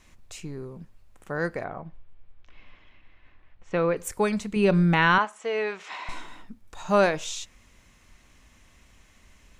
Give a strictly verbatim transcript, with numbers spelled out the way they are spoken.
to Virgo. So it's going to be a massive push